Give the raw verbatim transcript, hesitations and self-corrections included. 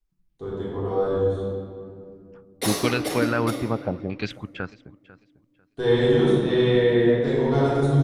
todo el tiempo hablaba de ellos. ¿Tú cuál fue la última canción que escuchaste? De ellos, eh, tengo ganas de escuchar